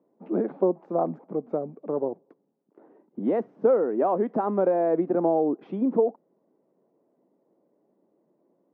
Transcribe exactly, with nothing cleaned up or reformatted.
Gleich von zwanzig Prozent Rabatt. Yes, Sir. Ja, heute haben wir äh, wieder einmal Schienenvogel.